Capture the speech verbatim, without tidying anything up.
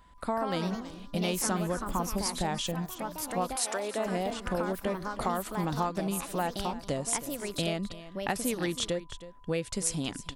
Carling, in a somewhat pompous fashion, walked straight ahead toward the carved mahogany flat-top desk, and, as he reached it, waved his hand.